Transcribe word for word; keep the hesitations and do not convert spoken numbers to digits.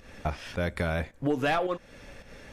that guy. Well, that one